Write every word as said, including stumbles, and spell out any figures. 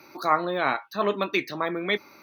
ทุกครั้งเลยอ่ะถ้ารถมันติดทำไมมึงไม่